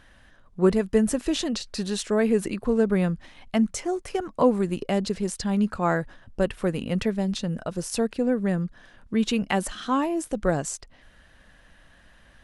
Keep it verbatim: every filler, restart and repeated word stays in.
would have been sufficient to destroy his equilibrium and tilt him over the edge of his tiny car, but for the intervention of a circular rim reaching as high as the breast.